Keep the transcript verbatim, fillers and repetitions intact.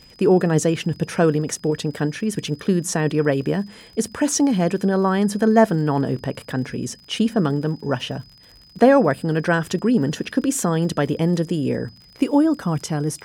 The Organisation of Petroleum Exporting Countries, which includes Saudi Arabia, is pressing ahead with an alliance with eleven non-OPEC countries, chief among them Russia. They are working on a draft agreement which could be signed by the end of the year. The oil cartel is